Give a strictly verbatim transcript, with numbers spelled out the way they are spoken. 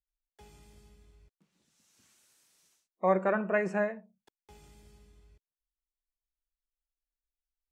और current price है